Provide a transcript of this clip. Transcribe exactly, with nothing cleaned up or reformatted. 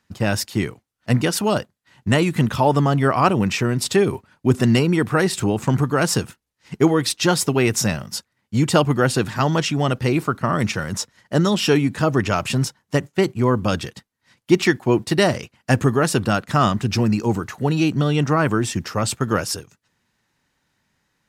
Podcast Q. And guess what? Now you can call them on your auto insurance too with the Name Your Price tool from Progressive. It works just the way it sounds. You tell Progressive how much you want to pay for car insurance, and they'll show you coverage options that fit your budget. Get your quote today at Progressive dot com to join the over twenty-eight million drivers who trust Progressive.